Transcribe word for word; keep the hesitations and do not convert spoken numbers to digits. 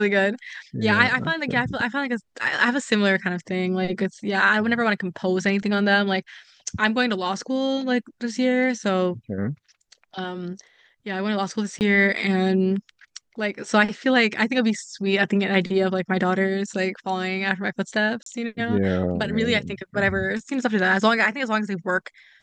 good. Yeah, Yeah, I, I find like yeah, I feel I find like a, I I have a similar kind of thing. Like it's yeah, I would never want to compose anything on them. Like I'm going to law school like this year, so sure. um yeah, I went to law school this year and like so I feel like I think it'd be sweet. I think an idea of like my daughters like following after my footsteps, you know. Yeah, But really I man. think Yeah. whatever seems after that. As long I think as long as they work